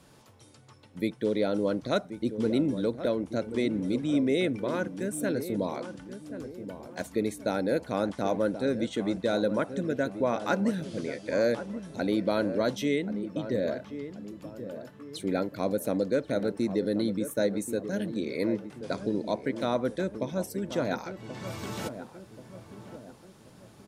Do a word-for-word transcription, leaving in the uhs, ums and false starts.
වික්ටෝරියානුවන්ටත් ඉක්මනින් ලොක්ඩවුන් තත්වයෙන් මිදීමේ මාර්ග සැලසුමක්. ඇෆ්ගනිස්තාන කාන්තාවන්ට විශ්වවිද්‍යාල මට්ටම දක්වා අධ්‍යාපනයට තලිබාන් රජයෙන් ඉඩ. ශ්‍රී ලංකාව සමග පැවති දෙවැනි විස්සයි විස්ස තරගයෙන් දකුණු අප්‍රිකාවට පහසු ජයක්.